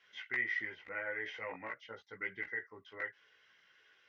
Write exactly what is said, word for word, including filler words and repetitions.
Species vary so much as to be difficult to explain.